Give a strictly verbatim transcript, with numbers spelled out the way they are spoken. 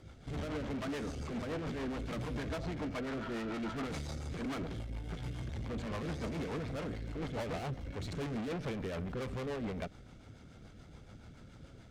compañeros, compañeros de nuestra propia casa y compañeros de emisoras hermanos. Don Salvador Escamilla, buenas tardes. ¿Cómo está? Hola, pues estoy muy bien frente al micrófono y en